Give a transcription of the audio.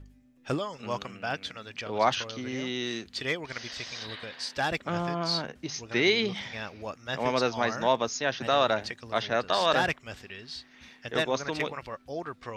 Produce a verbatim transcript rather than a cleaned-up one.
Hello and welcome hum, back to another Java eu acho que video. Today we're going to be taking a look at static methods. Uh, stay é uma das mais novas, assim, acho da hora. Acho ela da hora. Eu gosto muito.